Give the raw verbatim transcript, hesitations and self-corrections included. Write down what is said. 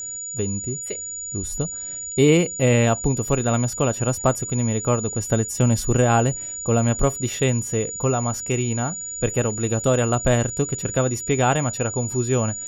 venti? Sì. Giusto? E eh, appunto fuori dalla mia scuola c'era spazio, quindi mi ricordo questa lezione surreale con la mia prof di scienze con la mascherina, perché era obbligatoria all'aperto, che cercava di spiegare ma c'era confusione,